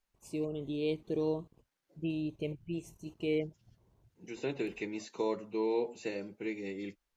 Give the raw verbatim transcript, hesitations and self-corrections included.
dietro, di tempistiche. Giustamente perché mi scordo sempre che il